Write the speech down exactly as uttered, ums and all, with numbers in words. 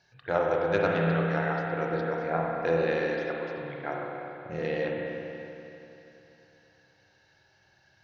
Claro, depende también de lo que hagas, pero desgraciadamente se ha puesto muy caro. Eh,